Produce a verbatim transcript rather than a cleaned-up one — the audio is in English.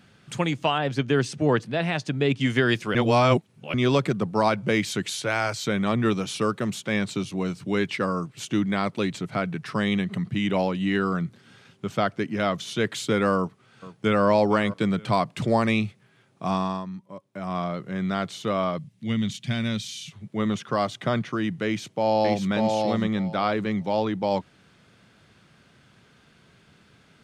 twenty-fives of their sports. And that has to make you very thrilled. Well, when you look at the broad-based success and under the circumstances with which our student athletes have had to train and compete all year, and the fact that you have six that are that are all ranked in the top twenty, um, uh, and that's uh, women's tennis, women's cross country, baseball, baseball men's swimming and diving, volleyball.